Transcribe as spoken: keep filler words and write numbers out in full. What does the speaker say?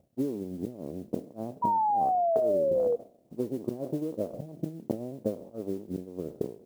really young, fat and hot, early life. Was a graduate of Hampton and of Harvard University.